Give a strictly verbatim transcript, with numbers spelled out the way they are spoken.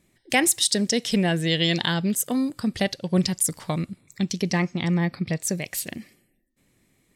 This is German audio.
ganz bestimmte Kinderserien abends, um komplett runterzukommen und die Gedanken einmal komplett zu wechseln.